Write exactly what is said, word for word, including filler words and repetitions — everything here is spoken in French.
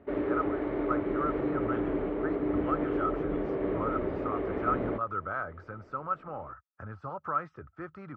Getaways like European linen, premium luggage options, incredible soft Italian leather bags, and so much more. And it's all priced at fifty to